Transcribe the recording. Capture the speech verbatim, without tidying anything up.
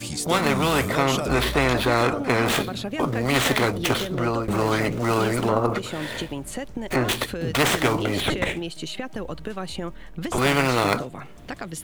When they really come to stand out as music I just really, really, really love is disco music. Believe it or not,